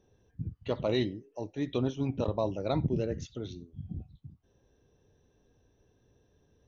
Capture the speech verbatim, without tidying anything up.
Que per ell el tríton és un interval de gran poder expressiu.